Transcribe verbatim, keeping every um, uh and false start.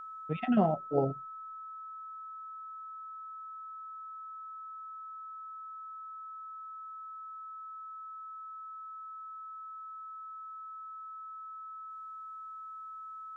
¿Bien o, o-